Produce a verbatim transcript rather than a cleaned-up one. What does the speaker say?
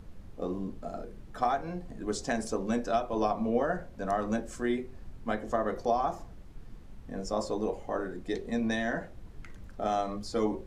uh, cotton, which tends to lint up a lot more than our lint-free microfiber cloth, and it's also a little harder to get in there. Um, so